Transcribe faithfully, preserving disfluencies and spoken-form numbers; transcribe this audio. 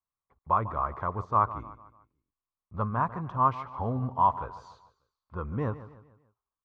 by Guy Kawasaki. The Macintosh Home Office, the myth